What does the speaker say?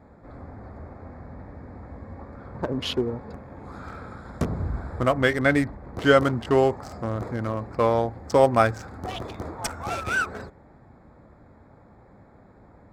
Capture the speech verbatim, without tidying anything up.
I'm sure. We're not making any German jokes, uh, you know, it's all, it's all nice.